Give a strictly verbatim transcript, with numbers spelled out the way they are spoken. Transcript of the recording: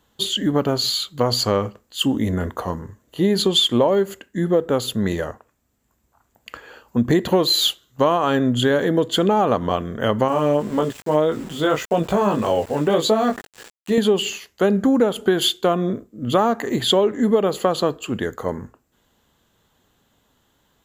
über das Wasser zu ihnen kommen. Jesus läuft über das Meer. Und Petrus war ein sehr emotionaler Mann. Er war manchmal sehr spontan auch. Und er sagt, Jesus, wenn du das bist, dann sag, ich soll über das Wasser zu dir kommen.